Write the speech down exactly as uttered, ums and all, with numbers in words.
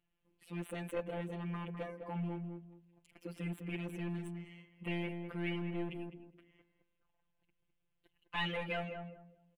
su esencia a través de la marca, como sus inspiraciones de Korean Beauty. Alegan